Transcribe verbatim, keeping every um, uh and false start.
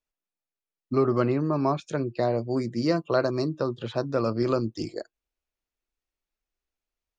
L'urbanisme mostra encara avui dia clarament el traçat de la vila antiga.